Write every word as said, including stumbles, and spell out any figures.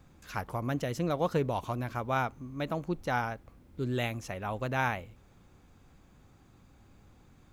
ขาดความมั่นใจซึ่งเราก็เคยบอกเขานะครับว่าไม่ต้องพูดจารุนแรงใส่เราก็ได้